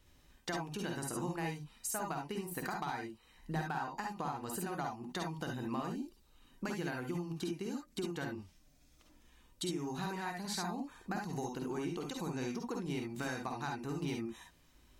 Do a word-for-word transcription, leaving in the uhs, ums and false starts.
Trong chương trình thời sự hôm nay, sau bản tin sẽ có bài đảm bảo an toàn vệ sinh lao động trong tình hình mới. Bây giờ là nội dung chi tiết chương trình. Chiều hai mươi hai tháng sáu, Ban Thường vụ Tỉnh ủy tổ chức hội nghị rút kinh nghiệm về vận hành thử nghiệm